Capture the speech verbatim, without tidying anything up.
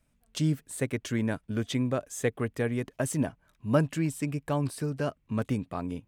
Chief ꯁꯦꯀ꯭ꯔꯦꯇꯔꯤꯅ ꯂꯨꯆꯤꯡꯕ secretariat ꯑꯁꯤꯅ ꯃꯟꯇ꯭ꯔꯤꯁꯤꯡꯒꯤ ꯀꯥꯎꯟꯁꯤꯜꯗ ꯃꯇꯦꯡ ꯄꯥꯡꯉꯤ꯫